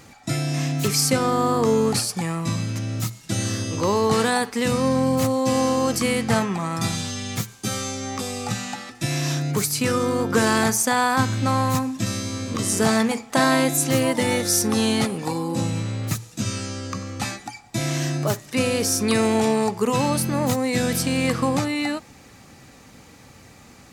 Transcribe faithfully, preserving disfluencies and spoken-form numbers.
и все уснет. Город, люди, дома. Пусть вьюга за окном заметает следы в снегу. Под песню грустную, тихую